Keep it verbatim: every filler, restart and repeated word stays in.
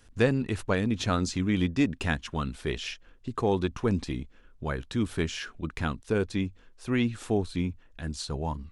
Then, if by any chance he really did catch one fish, he called it twenty, while two fish would count thirty, three forty, and so on.